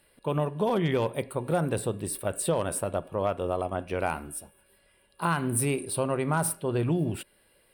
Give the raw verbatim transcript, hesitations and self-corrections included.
Con orgoglio e con grande soddisfazione è stato approvato dalla maggioranza. Anzi, sono rimasto deluso